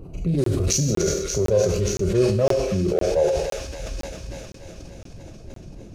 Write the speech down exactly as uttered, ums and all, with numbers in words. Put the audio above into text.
spieren verzuren, zodat er zich te veel melkzuur ophoopt.